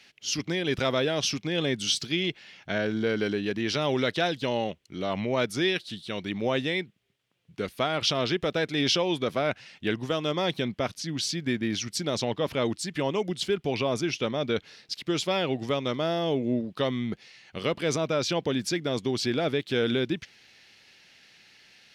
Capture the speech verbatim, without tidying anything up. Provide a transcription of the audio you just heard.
soutenir les travailleurs, soutenir l'industrie. Euh, il y a des gens au local qui ont leur mot à dire, qui, qui ont des moyens de faire changer peut-être les choses, de faire... Il y a le gouvernement qui a une partie aussi des, des outils dans son coffre à outils, puis on a au bout du fil pour jaser justement de ce qui peut se faire au gouvernement ou comme représentation politique dans ce dossier-là avec le député.